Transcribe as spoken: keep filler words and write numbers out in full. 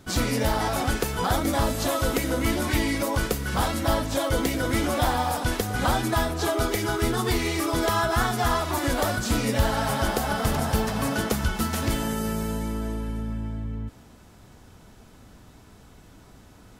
Gira, mannaggia l'ovino, vino, vino, mannaggia l'ovino, vino là, mannaggia l'ovino, vino, vino, da la capo mi fa girare.